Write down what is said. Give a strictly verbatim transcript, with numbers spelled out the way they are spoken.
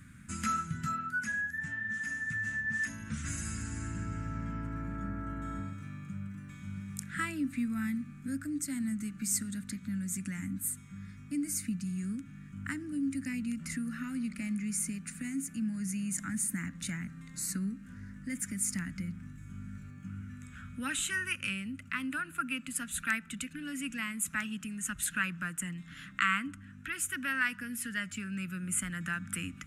Hi everyone, welcome to another episode of Technology Glance. In this video, I'm going to guide you through how you can reset friends emojis on Snapchat. So, let's get started. Watch till the end and don't forget to subscribe to Technology Glance by hitting the subscribe button and press the bell icon so that you'll never miss another update.